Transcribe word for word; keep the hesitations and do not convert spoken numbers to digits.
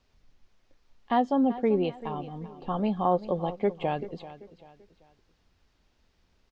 As on the previous album, Tommy Hall's electric jug is